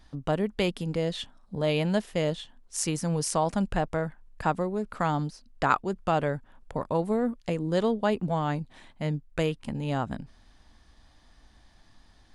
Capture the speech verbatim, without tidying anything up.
A buttered baking dish, lay in the fish, season with salt and pepper, cover with crumbs, dot with butter, pour over a little white wine, and bake in the oven.